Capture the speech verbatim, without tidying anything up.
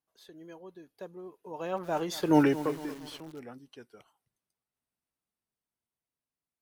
Ce numéro de tableau horaire varie selon l'époque d'édition de l'indicateur.